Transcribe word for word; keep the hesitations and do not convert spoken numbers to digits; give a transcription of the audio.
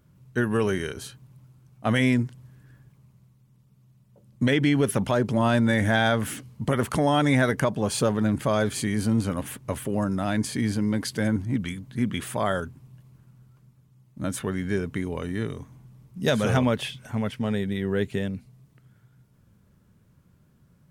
It really is. I mean, maybe with the pipeline they have, but if Kalani had a couple of seven and five seasons and a, a four and nine season mixed in, he'd be he'd be fired. And that's what he did at B Y U. Yeah, but so, how much how much money do you rake in?